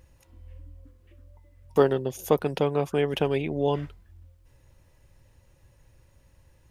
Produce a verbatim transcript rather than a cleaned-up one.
Burning the fucking tongue off me every time I eat one.